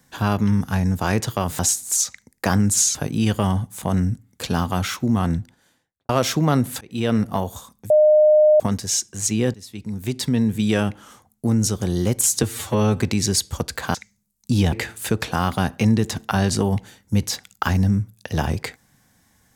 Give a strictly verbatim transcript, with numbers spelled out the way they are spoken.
haben ein weiterer fast ganz Verehrer von Clara Schumann. Clara Schumann verehren auch Fontes sehr, deswegen widmen wir unsere letzte Folge dieses Podcasts ihr für Clara, endet also mit einem Like.